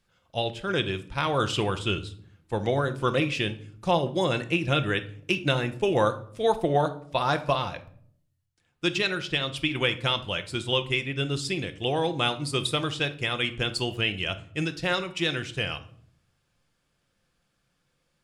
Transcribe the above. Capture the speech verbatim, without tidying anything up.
Alternative power sources. For more information, call one eight hundred, eight nine four, four four five five. The Jennerstown Speedway Complex is located in the scenic Laurel Mountains of Somerset County, Pennsylvania, in the town of Jennerstown.